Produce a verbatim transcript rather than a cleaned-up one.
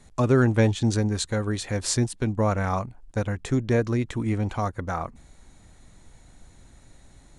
Other inventions and discoveries have since been brought out that are too deadly to even talk about.